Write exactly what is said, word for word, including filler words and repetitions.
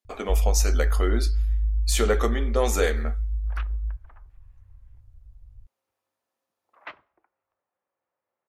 département français de la Creuse, sur la commune d'Anzem.